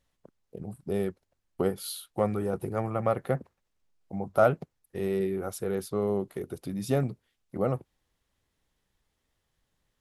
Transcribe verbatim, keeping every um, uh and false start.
en un- eh, pues cuando ya tengamos la marca como tal, eh, hacer eso que te estoy diciendo. Y bueno,